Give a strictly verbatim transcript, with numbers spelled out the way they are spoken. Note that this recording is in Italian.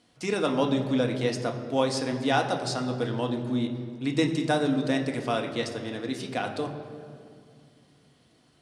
partire dal modo in cui la richiesta può essere inviata, passando per il modo in cui l'identità dell'utente che fa la richiesta viene verificato,